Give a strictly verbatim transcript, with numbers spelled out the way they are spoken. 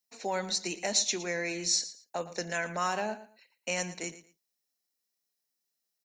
forms the estuaries of the Narmada and the